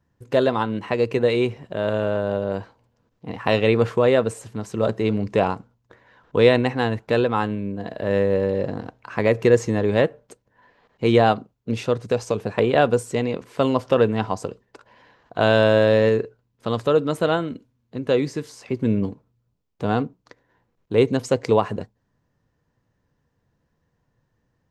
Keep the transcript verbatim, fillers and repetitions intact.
بتتكلم عن حاجة كده ايه آه يعني حاجة غريبة شوية، بس في نفس الوقت ايه ممتعة. وهي ان احنا هنتكلم عن آه حاجات كده، سيناريوهات. هي مش شرط تحصل في الحقيقة، بس يعني فلنفترض ان هي حصلت. آه فلنفترض مثلا انت يا يوسف صحيت من النوم. تمام. لقيت نفسك لوحدك.